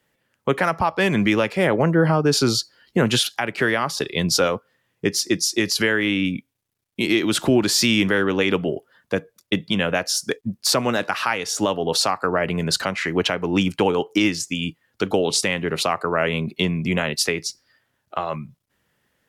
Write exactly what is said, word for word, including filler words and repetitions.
would kind of pop in and be like, hey, I wonder how this is, you know, just out of curiosity. And so it's, it's, it's very, it was cool to see and very relatable that it, you know, that's the, someone at the highest level of soccer writing in this country, which I believe Doyle is the, the gold standard of soccer writing in the United States. Um,